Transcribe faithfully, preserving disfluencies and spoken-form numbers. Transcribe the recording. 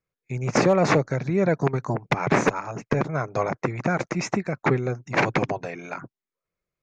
Iniziò la sua carriera come comparsa, alternando l'attività artistica a quella di fotomodella.